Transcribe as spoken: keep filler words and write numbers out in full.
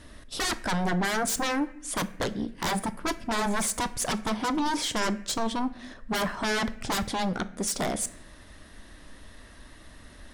Here come the miles now, said Peggy, as the quick noisy steps of the heavily shod children were heard clattering up the stairs.